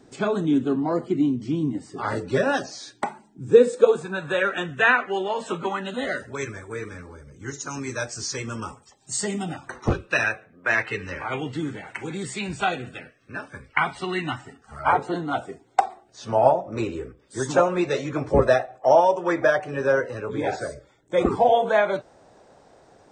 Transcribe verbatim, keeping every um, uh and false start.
telling you they're marketing geniuses. I guess. This goes into there, and that will also go into there. Wait a minute, wait a minute, wait a minute. You're telling me that's the same amount? The same amount. Put that back in there. I will do that. What do you see inside of there? Nothing. Absolutely nothing. Right. Absolutely nothing. Small, medium. You're Small. telling me that you can pour that all the way back into there, and it'll be yes. the same. They call that a